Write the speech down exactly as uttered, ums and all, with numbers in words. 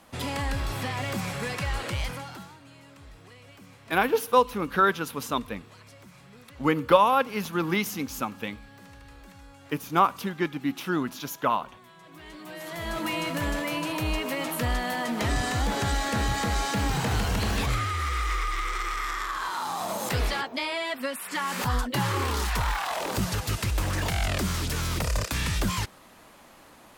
And I just felt to encourage us with something. When God is releasing something, it's not too good to be true, it's just God.